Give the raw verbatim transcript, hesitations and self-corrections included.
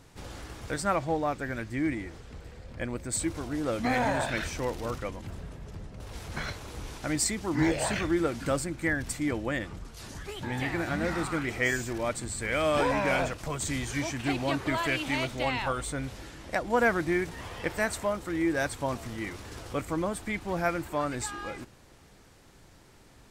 there's not a whole lot they're going to do to you. And with the super reload, man, you just make short work of them. I mean, super, re super reload doesn't guarantee a win. I mean, you're gonna, I know there's going to be haters who watch this say, oh, you guys are pussies, you should do one through fifty with one person. Yeah, whatever, dude. If that's fun for you, that's fun for you. But for most people, having fun is...